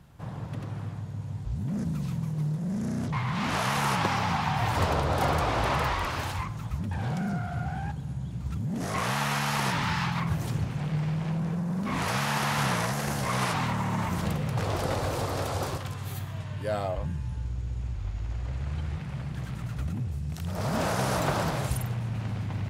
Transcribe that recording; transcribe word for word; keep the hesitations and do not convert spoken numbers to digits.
Y'all.